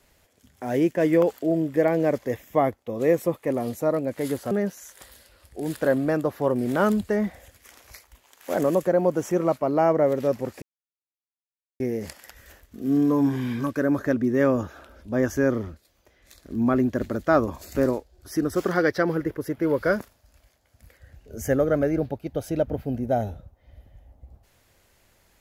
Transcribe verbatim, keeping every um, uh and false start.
Ahí cayó un gran artefacto de esos que lanzaron aquellos años. Un tremendo fulminante. Bueno, no queremos decir la palabra, ¿verdad? Porque no, no queremos que el video vaya a ser mal interpretado. Pero si nosotros agachamos el dispositivo acá, se logra medir un poquito así la profundidad.